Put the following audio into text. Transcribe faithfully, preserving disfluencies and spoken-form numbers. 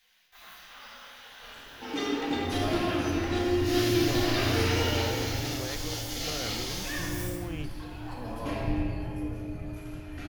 Luego, mano,